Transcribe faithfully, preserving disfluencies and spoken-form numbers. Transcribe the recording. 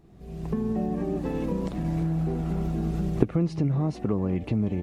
The Princeton Hospital Aid Committee